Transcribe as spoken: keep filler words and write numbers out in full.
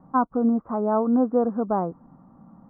मुवाफोरनि सायाव नोजोर होबाय।